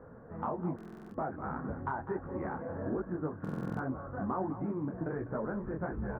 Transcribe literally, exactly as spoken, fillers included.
Audi Palma, Asepsia, Watches of and Maudim Restaurante Sánchez.